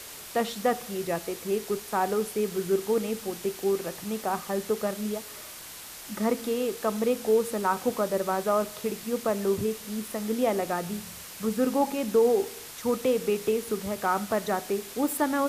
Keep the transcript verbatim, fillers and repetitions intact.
तशद्दुद किए जाते थे। कुछ सालों से बुजुर्गों ने पोते को रखने का हल तो कर लिया। घर के कमरे को सलाखों का दरवाज़ा और खिड़कियों पर लोहे की संगलियाँ लगा दी। बुजुर्गों के दो छोटे बेटे सुबह काम पर जाते। उस समय